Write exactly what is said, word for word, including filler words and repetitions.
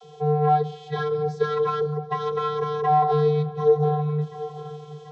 والشمس والقمر رأيتهم